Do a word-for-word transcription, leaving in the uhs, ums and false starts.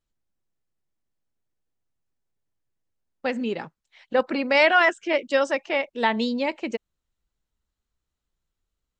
Pues mira, lo primero es que yo sé que la niña que ya